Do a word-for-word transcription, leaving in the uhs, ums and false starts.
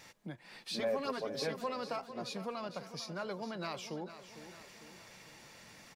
Ναι. Σύμφωνα, ναι, με, σύμφωνα, με τα, σύμφωνα με τα χθεσινά λεγόμενά σου,